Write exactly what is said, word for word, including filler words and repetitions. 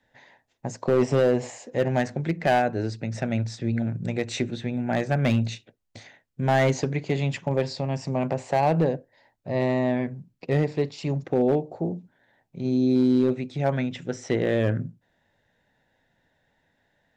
As coisas eram mais complicadas, os pensamentos vinham negativos vinham mais na mente. Mas sobre o que a gente conversou na semana passada, é, eu refleti um pouco e eu vi que realmente você